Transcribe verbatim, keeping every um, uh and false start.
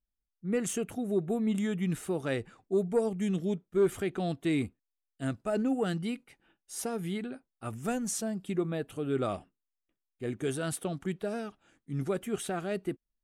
Mais elle se trouve au beau milieu d'une forêt, au bord d'une route peu fréquentée. Un panneau indique sa ville à vingt-cinq kilomètres de là. Quelques instants plus tard, une voiture s'arrête et